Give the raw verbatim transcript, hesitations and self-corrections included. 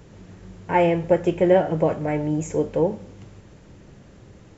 I am particular about my Mee Soto